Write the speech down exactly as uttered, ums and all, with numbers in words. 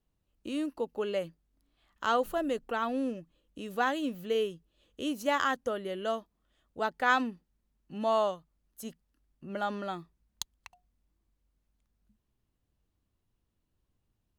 inkokole aufeme klawu ivare ivlei ivia atolielo wakam mo tik mlan mlan